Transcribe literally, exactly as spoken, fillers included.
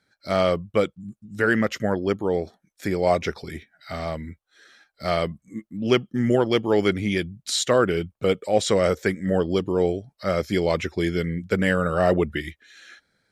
uh, but very much more liberal theologically, um, uh, lib- more liberal than he had started, but also I think more liberal uh, theologically than than Aaron or I would be.